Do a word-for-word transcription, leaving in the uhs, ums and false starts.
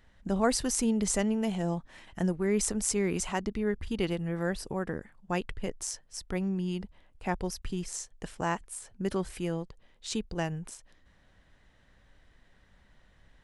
The horse was seen descending the hill, and the wearisome series had to be repeated in reverse order: White Pits, Spring Mead, Capel's Peace, The Flats, Middlefield, Sheeplands.